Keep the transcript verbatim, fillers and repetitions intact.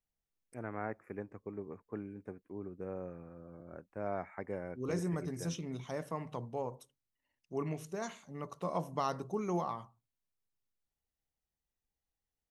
انا معاك في اللي انت كله كل اللي انت بتقوله ده. ده حاجة ولازم كويسة ما جدا. تنساش ان الحياة فيها مطبات، والمفتاح انك تقف بعد كل وقعة.